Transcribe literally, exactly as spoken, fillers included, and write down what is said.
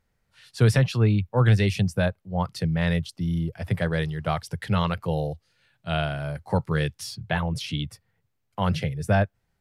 So essentially, organizations that want to manage the, I think I read in your docs, the canonical uh, corporate balance sheet on chain. Is that